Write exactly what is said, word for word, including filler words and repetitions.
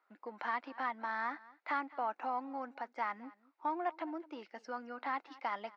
กุมภาที่ผ่านมาท่านปอทองโงนพจันทร์ห้องรัฐมนตรีกระทรวงโยธาธิการและ